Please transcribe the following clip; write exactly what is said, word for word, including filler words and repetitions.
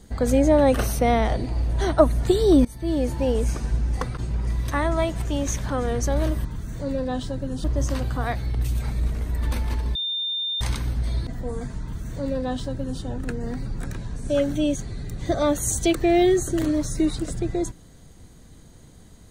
Because these are like sad. Oh, these, these, these. I like these colors. I'm gonna, oh my gosh, look at this. Put this in the cart. Oh my gosh, look at the shot from there. They have these uh, stickers and the sushi stickers.